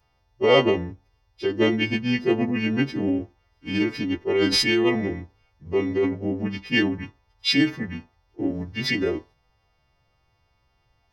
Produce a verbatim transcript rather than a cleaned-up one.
Babam caggal nde heɓi kabaruji meteo e yaltini faray sewal mum bangal bobuji kewɗi ceertuɗi o wudditi ngal.